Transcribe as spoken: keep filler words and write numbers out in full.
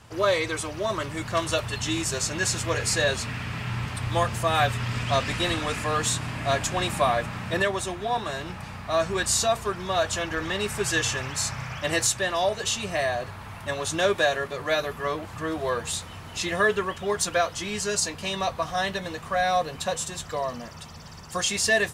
way, there's a woman who comes up to Jesus, and this is what it says, Mark five, uh, beginning with verse uh, twenty-five. And there was a woman uh, who had suffered much under many physicians, and had spent all that she had, and was no better, but rather grew, grew worse. She'd heard the reports about Jesus, and came up behind him in the crowd, and touched his garment. For she said, if